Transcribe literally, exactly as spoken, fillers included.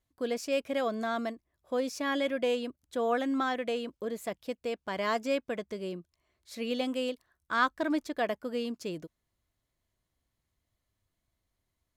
കുലശേഖര ഒന്നാമൻ ഹൊയ്ശാലരുടെയും ചോളന്മാരുടെയും ഒരു സഖ്യത്തെ പരാജയപ്പെടുത്തുകയും ശ്രീലങ്കയിൽ ആക്രമിച്ചുകടക്കുകയും ചെയ്തു.